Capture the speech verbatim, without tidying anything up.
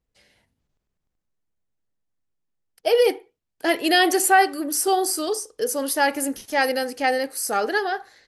Evet, hani inanca saygım sonsuz. E, Sonuçta herkesin kendi inancı kendine kutsaldır ama